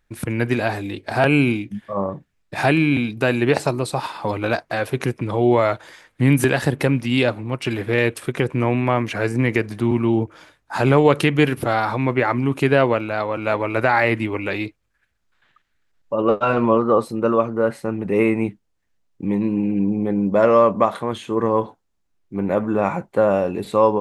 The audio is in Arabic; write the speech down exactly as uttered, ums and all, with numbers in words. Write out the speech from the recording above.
في النادي الاهلي. هل اه. هل ده اللي بيحصل ده صح ولا لا؟ فكره ان هو ينزل اخر كام دقيقه في الماتش اللي فات، فكره ان هم مش عايزين يجددوا له، هل هو كبر فهم بيعاملوه كده، ولا ولا ولا ده عادي ولا ايه؟ والله الموضوع ده اصلا ده لوحده اصلا مضايقني من من بقاله اربع خمس شهور اهو، من قبل حتى الاصابه